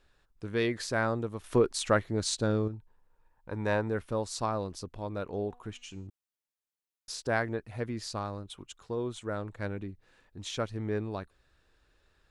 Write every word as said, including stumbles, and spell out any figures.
the vague sound of a foot striking a stone, and then there fell silence upon that old Christian, stagnant, heavy silence which closed round Kennedy and shut him in like